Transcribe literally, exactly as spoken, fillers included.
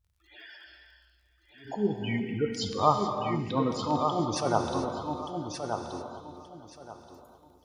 Le cours du Le Petit Bras dans notre canton de Falardeau.